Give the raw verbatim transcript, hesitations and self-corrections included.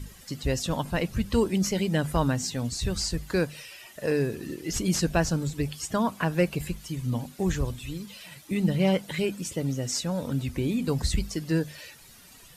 situation, enfin, est plutôt une série d'informations sur ce que euh, il se passe en Ouzbékistan, avec effectivement aujourd'hui une ré réislamisation du pays, donc suite de